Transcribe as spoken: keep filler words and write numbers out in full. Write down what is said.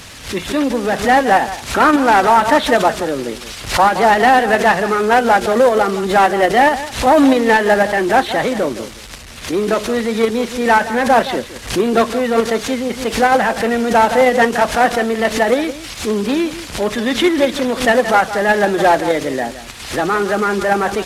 Üstün kuvvetlerle, kanla ve ateşle bastırıldı. Facialar ve kahramanlarla dolu olan mücadelede on binlerle vatandaş şehit oldu. bin dokuz yüz yirmi istilasına karşı bin dokuz yüz on sekiz istiklal hakkını müdafaa eden Kafkasya milletleri indi otuz üç ildir ki muhtelif vasıtalarla mücadele edirler. Zaman zaman dramatik